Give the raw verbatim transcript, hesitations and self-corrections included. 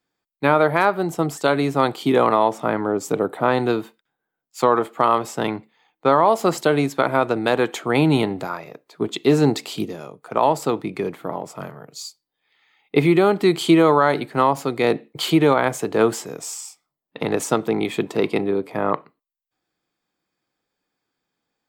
Now, there have been some studies on keto and Alzheimer's that are kind of sort of promising. There are also studies about how the Mediterranean diet, which isn't keto, could also be good for Alzheimer's. If you don't do keto right, you can also get ketoacidosis, and it's something you should take into account.